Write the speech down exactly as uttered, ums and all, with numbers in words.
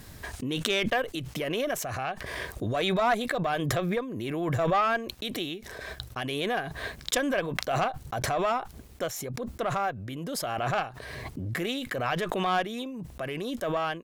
Nicator इत्यनेन सह वैवाहिकबान्धव्यं निरूढवान् इति अनेन चन्द्रगुप्तः अथवा तस्य पुत्रः बिन्दुसारः ग्रीक् राजकुमारीं परिणीतवान्